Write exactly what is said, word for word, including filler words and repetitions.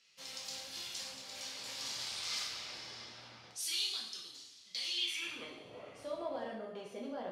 శ్రీమంతుడు daily serial సోమవారం నుండి శనివారం